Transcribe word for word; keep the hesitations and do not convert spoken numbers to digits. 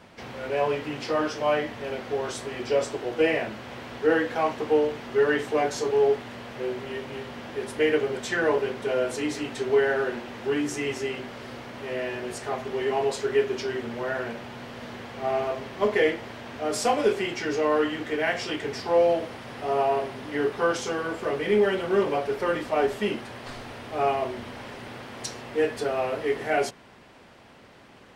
an L E D charge light, and of course the adjustable band. Very comfortable, very flexible. And you, you, it's made of a material that uh, is easy to wear and breathes easy, and it's comfortable. You almost forget that you're even wearing it. Um, okay, uh, some of the features are you can actually control um, your cursor from anywhere in the room up to thirty-five feet. Um, it, uh, it has